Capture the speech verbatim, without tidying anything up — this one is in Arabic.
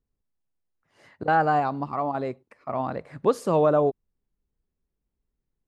لا لا يا عم، حرام عليك حرام عليك. بص، هو لو